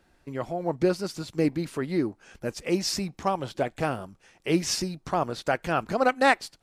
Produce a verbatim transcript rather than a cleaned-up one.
in your home or business, this may be for you. That's a c promise dot com, a c promise dot com. Coming up next,